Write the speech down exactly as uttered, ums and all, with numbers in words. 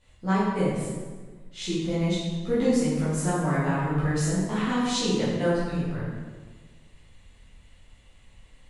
Like this. She finished, producing from somewhere about her person a half sheet of notepaper.